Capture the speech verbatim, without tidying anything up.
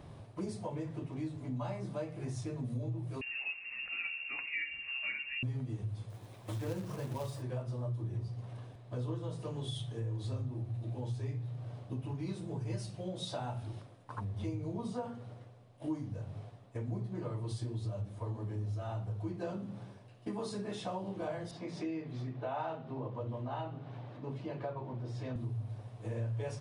Principalmente que o turismo que mais vai crescer no mundo é o meio ambiente. Os grandes negócios ligados à natureza. Mas hoje nós estamos é, usando o conceito do turismo responsável. Quem usa, cuida. É muito melhor você usar de forma organizada, cuidando, que você deixar o lugar sem ser visitado, abandonado. No fim acaba acontecendo é, pesca